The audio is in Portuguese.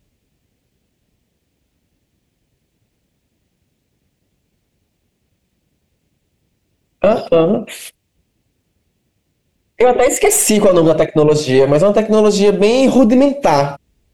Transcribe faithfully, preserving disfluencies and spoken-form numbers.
Aham. Eu até esqueci qual é o nome da tecnologia, mas é uma tecnologia bem rudimentar.